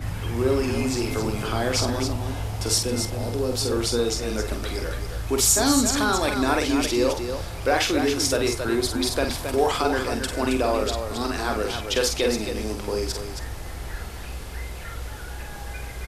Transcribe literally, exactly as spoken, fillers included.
really easy for when you hire someone to spin up all the web services in their computer, which sounds kind of like not a huge deal, but actually we did the study at Cruise. We spent four hundred twenty dollars on average just getting a new employees.